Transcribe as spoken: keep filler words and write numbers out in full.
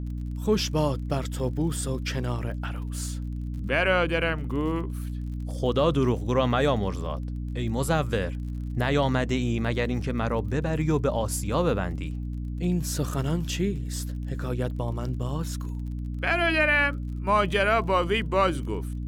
خوش باد بر تو بوس و کنار عروس. برادرم گفت خدا دروغگو را میامرزاد. ای مزور، نیامده ای مگر اینکه مرا ببری و به آسیا ببندی؟ این سخنان چیست؟ حکایت با من بازگو. برادرم ماجرا با وی باز گفت.